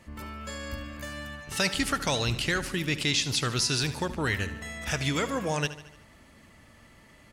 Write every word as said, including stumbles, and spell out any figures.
Thank you for calling Carefree Vacation Services Incorporated. Have you ever wanted